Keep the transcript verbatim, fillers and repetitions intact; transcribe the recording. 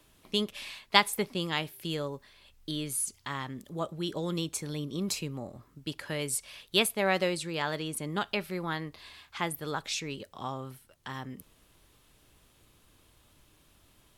I think that's the thing I feel is um, what we all need to lean into more, because yes, there are those realities and not everyone has the luxury of um,